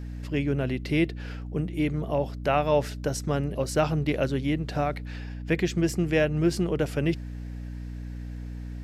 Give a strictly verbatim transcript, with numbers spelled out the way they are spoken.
Regionalität und eben auch darauf, dass man aus Sachen, die also jeden Tag weggeschmissen werden müssen oder vernichtet